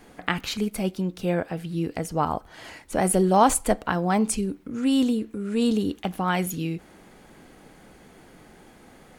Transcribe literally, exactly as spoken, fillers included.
actually taking care of you as well. So as a last tip, I want to really, really advise you